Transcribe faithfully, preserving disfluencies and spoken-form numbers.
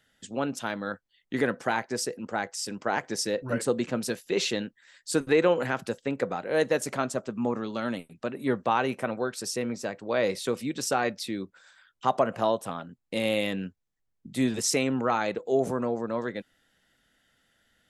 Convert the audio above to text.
one timer, you're going to practice it and practice and practice it right. until it becomes efficient. So they don't have to think about it. Right? That's a concept of motor learning, but your body kind of works the same exact way. So if you decide to hop on a Peloton and do the same ride over and over and over again,